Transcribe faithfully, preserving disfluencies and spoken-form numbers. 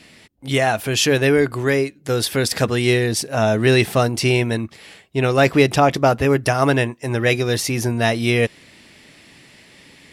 Yeah, for sure. They were great those first couple of years. Uh, really fun team. And, you know, like we had talked about, they were dominant in the regular season that year.